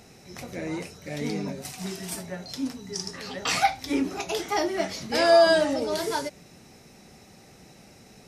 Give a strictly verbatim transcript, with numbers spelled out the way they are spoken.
Kayak kayak Kim.